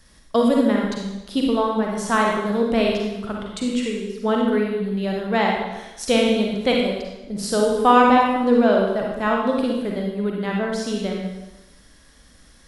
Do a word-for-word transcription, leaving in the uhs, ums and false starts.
Over the mountain, keep along by the side of a little bay till you come to two trees, one green and the other red, standing in a thicket, and so far back from the road that without looking for them you would never see them.